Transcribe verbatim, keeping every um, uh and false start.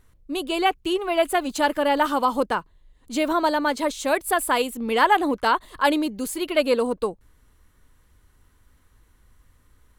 मी गेल्या तीन वेळेचा विचार करायला हवा होता, जेव्हा मला माझ्या शर्टचा साईझ मिळाला नव्हता आणि मी दुसरीकडे गेलो होतो.